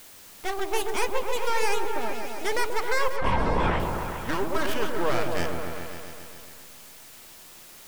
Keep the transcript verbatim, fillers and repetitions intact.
Then we hate everything I aim for, no matter how... Your wish is granted.